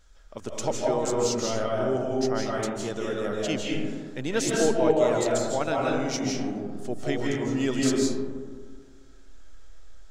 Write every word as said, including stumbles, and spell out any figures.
of the top girls of Australia all train together at our gym. And in a sport like ours, it's quite unusual for people to really see